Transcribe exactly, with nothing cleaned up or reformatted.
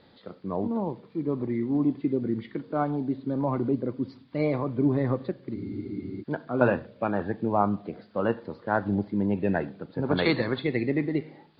škrtnout. No, při dobrý vůli, při dobrým škrtání bychom mohli být trochu z tého druhého předkrý. No, ale, ale pane, řeknu vám, těch sto let, co schází, musíme někde najít. To no počkejte, nejde. počkejte, kdyby byli